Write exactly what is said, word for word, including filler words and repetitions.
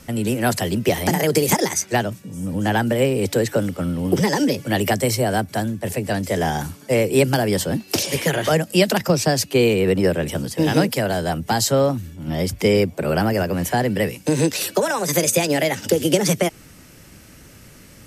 No, están limpias, ¿eh? Para reutilizarlas. Claro, un, un alambre, esto es con, con un, un alambre. Un alicate, se adaptan perfectamente a la... Eh, y es maravilloso, ¿eh? Es que horror. Bueno, y otras cosas que he venido realizando este verano uh-huh. y que ahora dan paso a este programa que va a comenzar en breve. Uh-huh. ¿Cómo lo vamos a hacer este año, Herrera? ¿Qué, qué nos espera?